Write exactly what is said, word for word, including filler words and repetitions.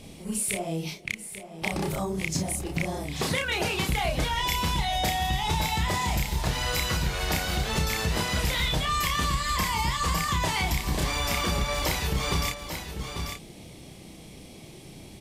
We say, and we've only just begun. Let me hear you say, yeah.